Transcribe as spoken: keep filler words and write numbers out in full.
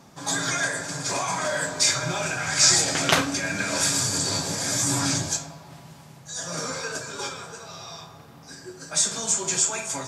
Not an actual metal Gandalf. I suppose we'll just wait for it.